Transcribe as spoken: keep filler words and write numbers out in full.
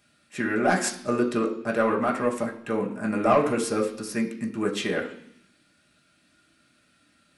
She relaxed a little at our matter-of-fact tone and allowed herself to sink into a chair.